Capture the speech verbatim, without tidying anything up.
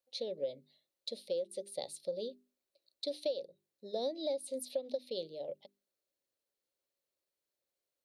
children to fail successfully? To fail, learn lessons from the failure